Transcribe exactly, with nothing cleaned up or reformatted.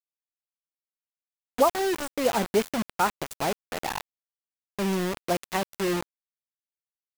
What was the audition process like for that? And, like, how to